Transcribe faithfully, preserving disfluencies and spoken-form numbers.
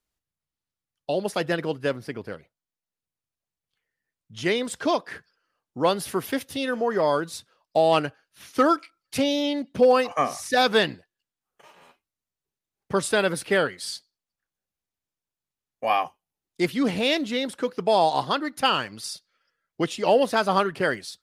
almost identical to Devin Singletary. James Cook runs for fifteen or more yards on thirteen point seven percent of his carries. Wow. If you hand James Cook the ball one hundred times, which he almost has one hundred carries,